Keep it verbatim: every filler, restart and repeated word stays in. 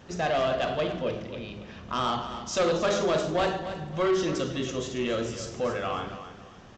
Is that a, that whiteboard thingy. Uh, so the question was, what versions of Visual Studio is it supported on?